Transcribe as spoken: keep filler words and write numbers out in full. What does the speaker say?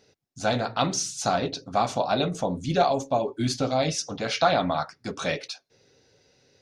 Seine Amtszeit war vor allem vom Wiederaufbau Österreichs und der Steiermark geprägt.